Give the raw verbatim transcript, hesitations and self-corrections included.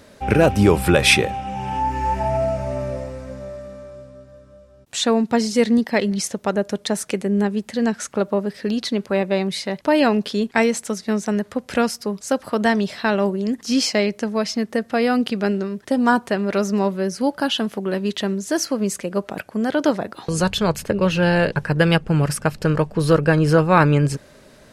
Radio w lesie. Przełom października i listopada to czas, kiedy na witrynach sklepowych licznie pojawiają się pająki, a jest to związane po prostu z obchodami Halloween. Dzisiaj to właśnie te pająki będą tematem rozmowy z Łukaszem Fuglewiczem ze Słowińskiego Parku Narodowego. Zacznę od tego, że Akademia Pomorska w tym roku zorganizowała między